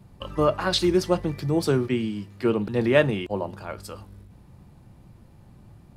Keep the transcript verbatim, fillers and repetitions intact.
But actually this weapon can also be good on nearly any Holon character.